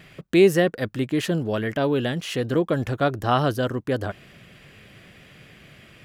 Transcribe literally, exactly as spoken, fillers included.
PayZapp application वॉलेटावयल्यान शेद्रो कंठकाक धा हजार रुपया धाड.